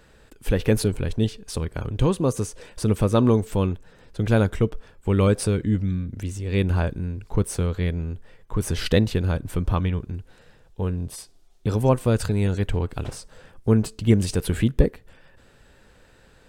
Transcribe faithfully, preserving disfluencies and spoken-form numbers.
Vielleicht kennst du ihn, vielleicht nicht, ist doch egal. Und Toastmasters ist so eine Versammlung von, so ein kleiner Club, wo Leute üben, wie sie Reden halten, kurze Reden, kurze Ständchen halten für ein paar Minuten und ihre Wortwahl trainieren, Rhetorik, alles. Und die geben sich dazu Feedback.